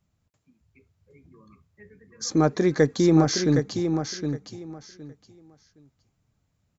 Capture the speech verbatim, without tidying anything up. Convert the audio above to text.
смотри какие машинки